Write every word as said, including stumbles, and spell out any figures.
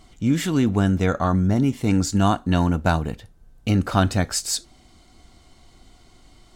usually when there are many things not known about it, in contexts